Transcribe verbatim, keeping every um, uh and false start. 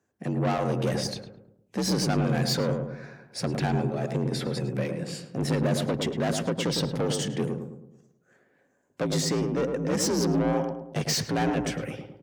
And wow, the guest. This is something I saw some time ago. I think this was in Vegas, and said that's what you, that's what you're supposed to do. But you see, th this is more explanatory.